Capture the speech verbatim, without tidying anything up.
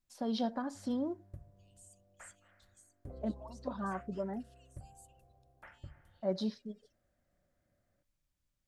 Isso aí já tá assim, é muito rápido, né? É difícil.